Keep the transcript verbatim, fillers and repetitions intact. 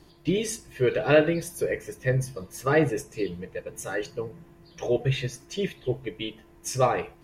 Dies führte allerdings zur Existenz von zwei Systemen mit der Bezeichnung "Tropisches Tiefdruckgebiet zwei".